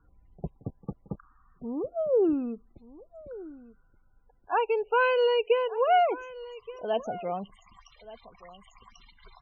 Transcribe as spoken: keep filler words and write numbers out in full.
Ooh. I can finally get wet! Well, that sounds wrong. Well, that sounds wrong.